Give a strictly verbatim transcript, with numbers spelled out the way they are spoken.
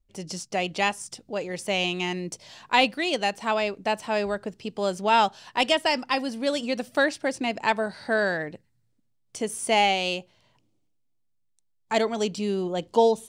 to just digest what you're saying. And I agree. That's how I, that's how I work with people as well. I guess I'm, I was really, you're the first person I've ever heard to say, I don't really do like goal,